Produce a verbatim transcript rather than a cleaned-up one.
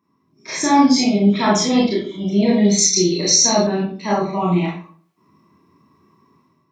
Xanzun graduated from the University of Southern California.